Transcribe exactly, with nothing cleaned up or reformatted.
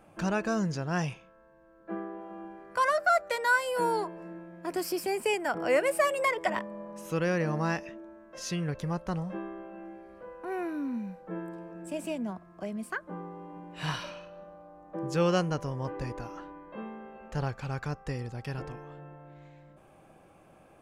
からかうんじゃない。からかってないよ。私先生のお嫁さんになるから。それよりお前、進路決まったの？うーん、先生のお嫁さん？はあ、冗談だと思っていた。ただからかっているだけだと。